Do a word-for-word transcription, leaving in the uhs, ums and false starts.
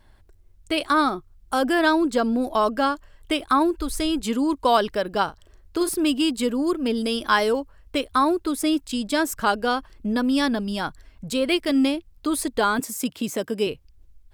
ते हां अगर अ'ऊं जम्मू औगा ते अ'ऊं तुसें ई जरूर काल करगा तुस मिगी जरूर मिलने ई आएओ ते अ'ऊं तुसें ई चीजां सखागा नमियां नमियां जेह्दे कन्नै तुस डांस सिक्खी सकगे।